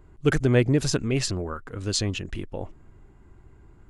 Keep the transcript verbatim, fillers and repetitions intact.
Look at the magnificent mason work of this ancient people.